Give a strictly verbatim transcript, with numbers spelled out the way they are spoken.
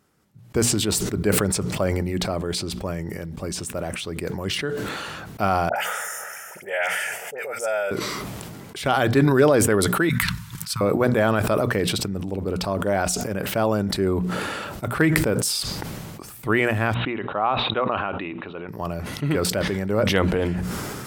This is just the difference of playing in Utah versus playing in places that actually get moisture. Uh, yeah, it was a shot. I didn't realize there was a creek. So it went down. I thought, okay, it's just in a little bit of tall grass. And it fell into a creek that's three and a half feet across. I don't know how deep because I didn't want to go stepping into it. Jump in.